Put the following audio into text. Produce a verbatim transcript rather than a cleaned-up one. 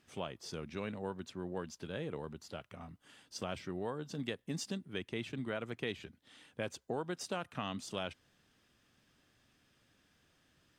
flights. So join Orbitz Rewards today at orbitz.com slash rewards and get instant vacation gratification. That's orbitz.com slash